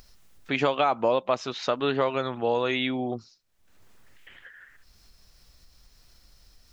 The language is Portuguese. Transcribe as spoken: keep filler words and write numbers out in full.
Fui jogar a bola, passei o sábado jogando bola e o